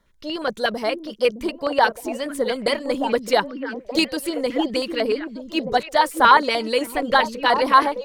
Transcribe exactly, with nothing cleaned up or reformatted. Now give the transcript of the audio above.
ਕੀ ਮਤਲਬ ਹੈ ਕੀ ਇੱਥੇ ਕੋਈ ਆਕਸੀਜਨ ਸਿਲੰਡਰ ਨਹੀਂ ਬਚਿਆ? ਕੀ ਤੁਸੀਂ ਨਹੀਂ ਦੇਖ ਰਹੇ ਕੀ ਬੱਚਾ ਸਾਹ ਲੈਣ ਲਈ ਸੰਘਰਸ਼ ਕਰ ਰਿਹਾ ਹੈ?